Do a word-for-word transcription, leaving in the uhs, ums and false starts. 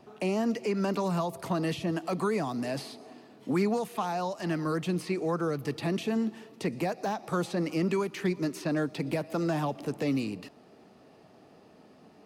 and a mental health clinician agree on this, we will file an emergency order of detention to get that person into a treatment center to get them the help that they need.